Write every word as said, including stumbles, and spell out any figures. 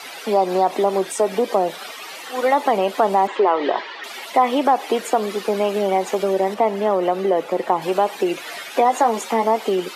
यांनी आपलं मुत्सद्दीपण पूर्णपणे पणास लावलं. काही बाबतीत समजुतीने घेण्याचं धोरण त्यांनी अवलंबलं तर काही बाबतीत त्या संस्थानातील